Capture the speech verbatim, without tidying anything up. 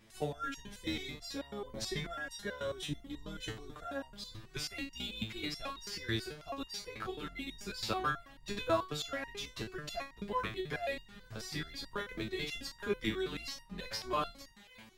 forage and feed, so when a seagrass goes, you, you lose your blue crabs. The state D E P has held a series of public stakeholder meetings this summer to develop a strategy to protect the Borneo Bay. A series of recommendations could be released next month.